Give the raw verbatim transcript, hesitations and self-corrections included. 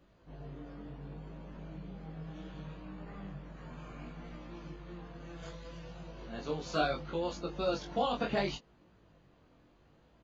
There's also, of course, the first qualification.